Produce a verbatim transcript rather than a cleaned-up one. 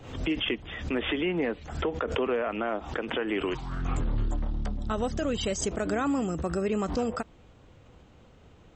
обеспечить население то, которое она контролирует. А во второй части программы мы поговорим о том, как